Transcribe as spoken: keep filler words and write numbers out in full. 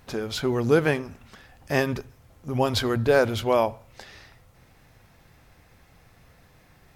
relatives who were living and the ones who are dead as well.